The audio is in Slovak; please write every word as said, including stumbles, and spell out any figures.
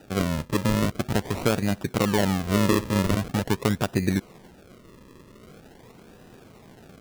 keď má nejaký procesor, nejaký problém s Windowsom, nejakú kompatibilitu.